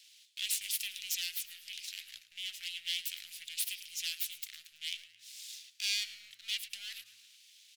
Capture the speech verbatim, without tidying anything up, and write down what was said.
Eerst naar sterilisatie. We willen graag ook meer van je weten over de sterilisatie in het algemeen. Um, om even door